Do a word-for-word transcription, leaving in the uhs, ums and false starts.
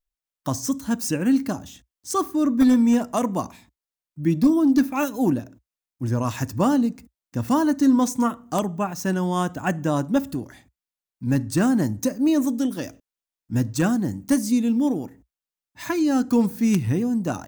قسطها بسعر الكاش صفر بالمية أرباح بدون دفعة أولى، ولراحة بالك كفالة المصنع أربع سنوات عداد مفتوح، مجانا تأمين ضد الغير، مجانا تسجيل المرور. حياكم في هيونداي.